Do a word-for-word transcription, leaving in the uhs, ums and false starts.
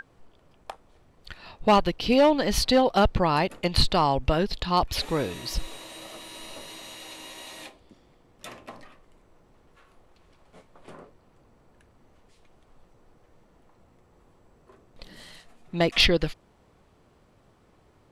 While the kiln is still upright, install both top screws. Make sure the